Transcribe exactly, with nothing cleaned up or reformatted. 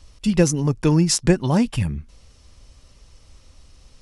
She doesn't look the least bit like him.